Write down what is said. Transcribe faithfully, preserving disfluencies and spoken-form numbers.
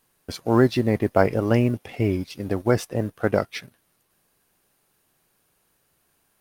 was originated by Elaine Paige in the West End production.